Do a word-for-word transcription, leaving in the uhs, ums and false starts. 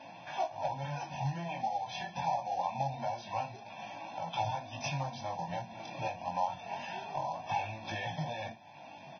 오늘은 분명히 뭐 싫다, 뭐 안 먹는다 하지만 어, 한 이틀만 지나보면 네, 아마 어, 다른 이제 네.